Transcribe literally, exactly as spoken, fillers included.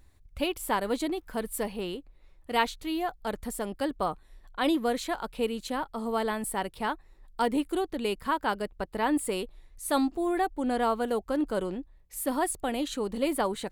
थेट सार्वजनिक खर्च हे, राष्ट्रीय अर्थसंकल्प आणि वर्षअखेरीच्या अहवालांसारख्या अधिकृत लेखा कागदपत्रांचे संपूर्ण पुनरावलोकन करून सहजपणे शोधले जाऊ शकतात.